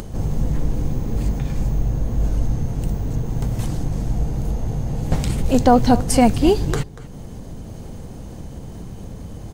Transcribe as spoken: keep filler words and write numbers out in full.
এটাও থাকছে একই।